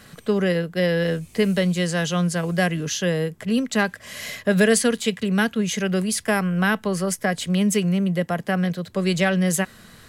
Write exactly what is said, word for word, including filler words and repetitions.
który tym będzie zarządzał Dariusz Klimczak. W resorcie klimatu i środowiska ma pozostać między innymi departament odpowiedzialny za